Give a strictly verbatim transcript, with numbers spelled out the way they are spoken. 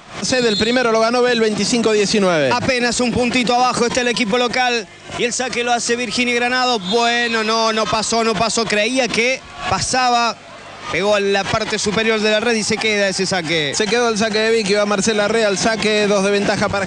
El primero lo ganó Bell veinticinco diecinueve. Apenas un puntito abajo está el equipo local. Y el saque lo hace Virginia Granado. Bueno, no, no pasó, no pasó. Creía que pasaba. Pegó a la parte superior de la red y se queda ese saque. Se quedó el saque de Vicky. Va Marcela Rea al saque. Dos de ventaja para